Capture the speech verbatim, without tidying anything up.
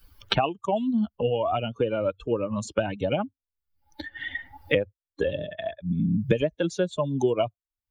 Caldcon och arrangerar Tårarnas bägare. Ett eh, berättelse som går att